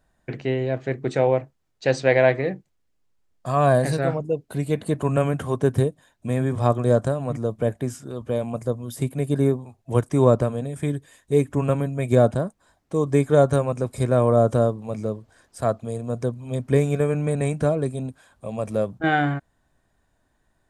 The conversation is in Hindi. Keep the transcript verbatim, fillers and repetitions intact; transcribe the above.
के या फिर कुछ और चेस वगैरह के? हाँ, ऐसे तो ऐसा। मतलब क्रिकेट के टूर्नामेंट होते थे। मैं भी भाग लिया था, मतलब प्रैक्टिस प्रै, मतलब सीखने के लिए भर्ती हुआ था मैंने। फिर एक टूर्नामेंट में गया था, तो देख रहा था, मतलब खेला हो रहा था, मतलब साथ में, मतलब मैं प्लेइंग इलेवन में नहीं था, लेकिन अ, मतलब हाँ